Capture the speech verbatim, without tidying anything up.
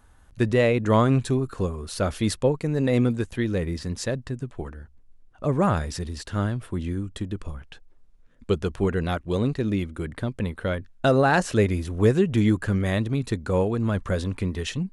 The day drawing to a close, Safie spoke in the name of the three ladies and said to the porter, "Arise, it is time for you to depart." But the porter, not willing to leave good company, cried, "Alas, ladies, whither do you command me to go in my present condition?